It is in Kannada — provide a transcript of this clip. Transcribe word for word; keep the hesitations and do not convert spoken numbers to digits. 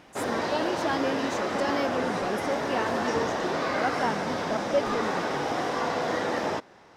ಸರ್ಕಾರಿ ಶಾಲೆಲಿ ಶೌಚಾಲಯಗಳು ಬಳಸೋಕೆ ಆಗ್ದಿರೋಷ್ಟು ಮೊಳಕಾಗಿ, ದಬ್ಬೆದ್ಕೊಂಡಿವೆ.